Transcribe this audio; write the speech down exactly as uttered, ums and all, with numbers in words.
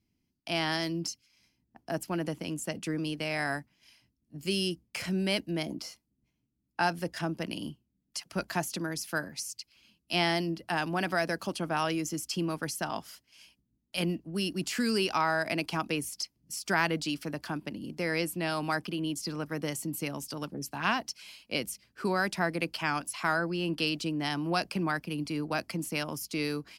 And that's one of the things that drew me there. The commitment of the company to put customers first. And um, one of our other cultural values is team over self. And we we truly are an account-based strategy for the company. There is no marketing needs to deliver this and sales delivers that. It's who are our target accounts? How are we engaging them? What can marketing do? What can sales do?